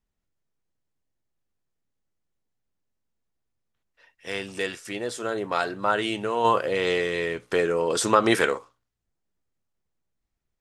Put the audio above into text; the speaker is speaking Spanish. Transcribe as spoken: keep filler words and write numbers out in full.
El delfín es un animal marino, eh, pero es un mamífero.